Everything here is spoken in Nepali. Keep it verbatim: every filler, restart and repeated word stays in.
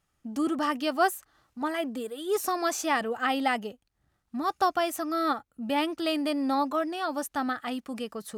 दुर्भाग्यवश, मलाई धेरै समस्याहरू आइलागे। म तपाईँसँग ब्याङ्क लेनदेन नगर्ने अवस्थामा आइपुगेको छु।